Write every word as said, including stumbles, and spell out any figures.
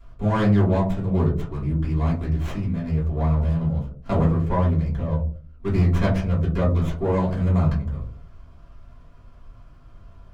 During your walk through the woods will you be likely to see many of the wild animals, however far you may go, with the exception of the Douglas squirrel and the mountain goat.